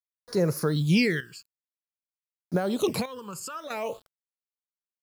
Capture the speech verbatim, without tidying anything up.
for years. Now, you can call him a sellout,